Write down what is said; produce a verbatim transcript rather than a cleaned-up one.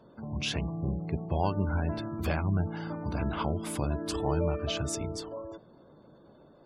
und schenken Geborgenheit, Wärme und einen Hauch voll träumerischer Sehnsucht.